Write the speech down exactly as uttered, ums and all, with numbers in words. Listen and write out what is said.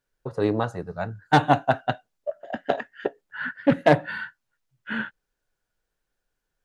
Oh sorry Mas gitu kan.